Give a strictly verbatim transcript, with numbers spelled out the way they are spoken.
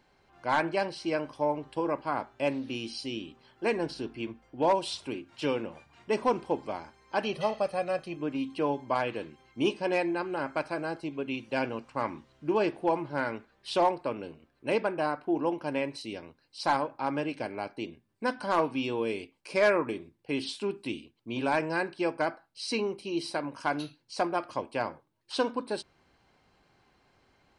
การยั่งเสียงของโทรภาพ เอ็น บี ซี และหนังสือพิมพ์ Wall Street Journal ได้ค้นพบว่าอดีตรองประธานาธิบดีโจไบเดนมีคะแนนนำหน้าประธานาธิบดีโดนัลด์ทรัมป์ด้วยความห่างสองต่อหนึ่งในบรรดาผู้ลงคะแนนเสียงชาวอเมริกันลาตินนักข่าว วี โอ เอ Carolyn Pestruti มีรายงานเกี่ยวกับสิ่งที่สำคัญสำหรับเขาเจ้าซึ่งพุทธ